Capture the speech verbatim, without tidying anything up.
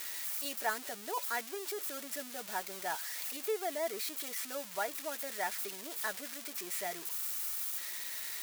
ఈ ప్రాంతంలో అడ్వెంచర్ టూరిజంలో భాగంగా ఇటీవల రిషికేశ్లో వైట్ వాటర్ రాఫ్టింగ్ని అభివృద్ధి చేశారు.